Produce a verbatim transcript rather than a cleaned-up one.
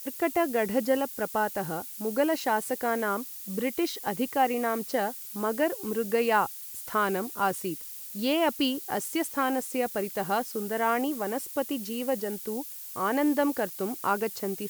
मर्कटगढजलप्रपातः मुगलशासकानां British अधिकारिणां च मगर मृगया स्थानम् आसीत्, ये अपि अस्य स्थानस्य परितः सुन्दराणि वनस्पति जीवजन्तु आनन्दं कर्तुम् आगच्छन्ति स्म।